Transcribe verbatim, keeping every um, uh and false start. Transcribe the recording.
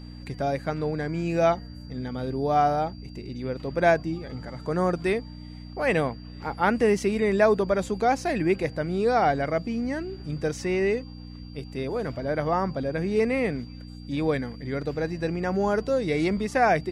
que estaba dejando una amiga en la madrugada, este Heriberto Prati, en Carrasco Norte. Bueno, a- antes de seguir en el auto para su casa, él ve que a esta amiga la rapiñan, intercede, este, bueno, palabras van, palabras vienen, y bueno, Heriberto Prati termina muerto, y ahí empieza este